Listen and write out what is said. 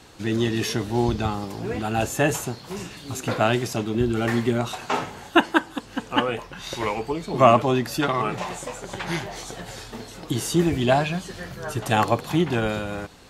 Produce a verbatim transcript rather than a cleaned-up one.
Baigner les chevaux dans, dans la cesse, parce qu'il paraît que ça donnait de la vigueur. Ah ouais, pour la reproduction. Pour la reproduction. Ouais. Ici, le village, c'était un repris de,